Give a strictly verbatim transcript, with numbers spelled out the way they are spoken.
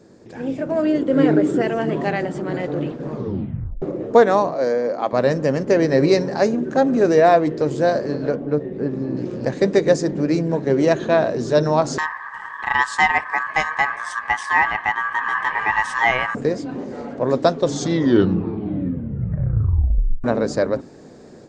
Ministro, ¿cómo viene el tema de reservas de cara a la Semana de Turismo? Bueno, eh, aparentemente viene bien. Hay un cambio de hábitos. Ya lo, lo, la gente que hace turismo, que viaja, ya no hace reservas. Por lo tanto, siguen las reservas.